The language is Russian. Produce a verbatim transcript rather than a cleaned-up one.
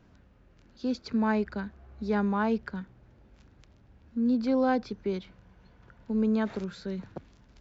есть майка я майка не дела теперь у меня трусы